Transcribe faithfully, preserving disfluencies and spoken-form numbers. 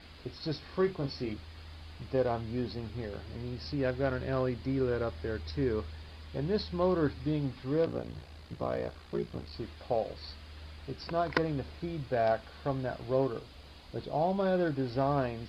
It's just frequency that I'm using here. And you see I've got an L E D lit up there too. And this motor is being driven by a frequency pulse. It's not getting the feedback from that rotor, which all my other designs